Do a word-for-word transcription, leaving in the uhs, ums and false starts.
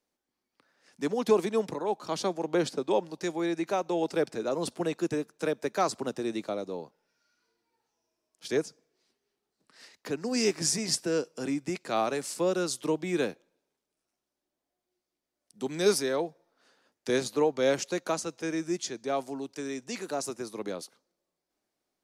De multe ori vine un proroc, așa vorbește, Domnul, te voi ridica două trepte, dar nu spune câte trepte ca, spune te ridica la două. Știți? Că nu există ridicare fără zdrobire. Dumnezeu te zdrobește ca să te ridice. Diavolul te ridică ca să te zdrobească.